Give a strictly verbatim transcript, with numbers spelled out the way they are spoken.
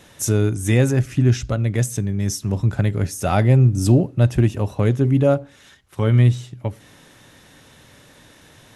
Sehr, sehr viele spannende Gäste in den nächsten Wochen, kann ich euch sagen. So natürlich auch heute wieder. Ich freue mich auf